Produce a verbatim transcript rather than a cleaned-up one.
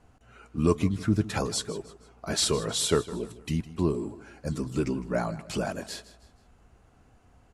Looking through the telescope, I saw a circle of deep blue and the little round planet.